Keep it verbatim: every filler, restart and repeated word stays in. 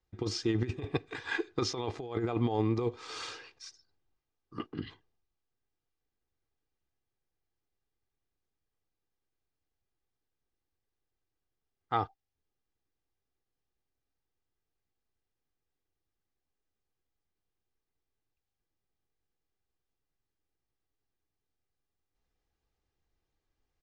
possibile, sono fuori dal mondo. Ah,